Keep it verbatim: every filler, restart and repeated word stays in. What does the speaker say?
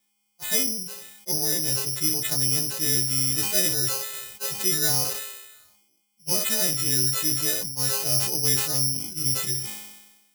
awareness of people coming into the universe to figure out what can I do to get my stuff away from YouTube.